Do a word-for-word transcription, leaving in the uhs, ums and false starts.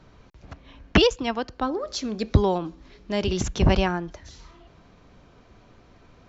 песня вот получим диплом норильский вариант